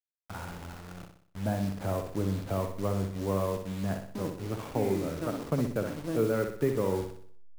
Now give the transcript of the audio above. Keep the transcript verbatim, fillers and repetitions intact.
uh, men's health, women's health, Runner's World, Net, there's a whole load, about twenty-seven. So they're a big old